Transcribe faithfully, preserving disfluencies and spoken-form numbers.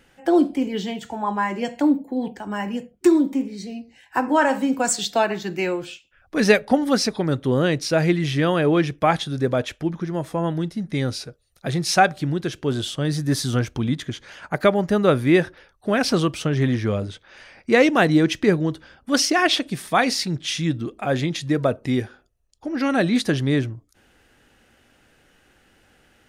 Tão inteligente como a Maria, tão culta, a Maria, tão inteligente. Agora vem com essa história de Deus. Pois é, como você comentou antes, a religião é hoje parte do debate público de uma forma muito intensa. A gente sabe que muitas posições e decisões políticas acabam tendo a ver com essas opções religiosas. E aí, Maria, eu te pergunto, você acha que faz sentido a gente debater, como jornalistas mesmo,